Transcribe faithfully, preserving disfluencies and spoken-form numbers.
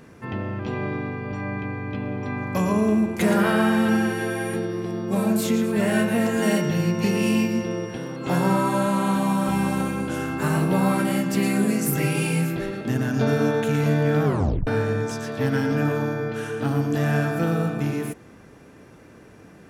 Oh God, won't you ever let me be? All I wanna do is leave. Then I look in your eyes and I know I'll never be